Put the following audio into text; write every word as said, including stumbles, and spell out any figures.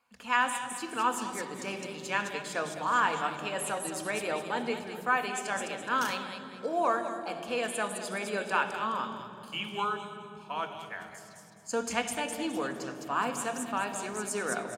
Kaz, but you can also hear the David Dujanovic Show live on K S L News Radio Monday through Friday starting at nine or at K S L news radio dot com. Keyword podcast. So text that keyword to five seven five zero zero.